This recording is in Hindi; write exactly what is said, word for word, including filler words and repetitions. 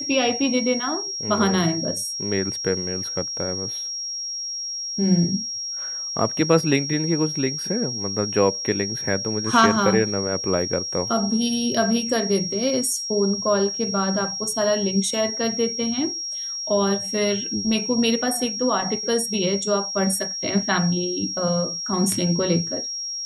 पीआईपी दे देना, बहाना है बस। मेल्स पे मेल्स करता है बस। हम्म। आपके पास लिंक्डइन के कुछ लिंक्स हैं, मतलब जॉब के लिंक्स हैं तो मुझे हाँ शेयर करिए हाँ, ना, मैं अप्लाई करता हूँ। अभी अभी कर देते हैं, इस फोन कॉल के बाद आपको सारा लिंक शेयर कर देते हैं। और फिर मेरे को मेरे पास एक दो आर्टिकल्स भी है जो आप पढ़ सकते हैं फैमिली काउंसलिंग को लेकर।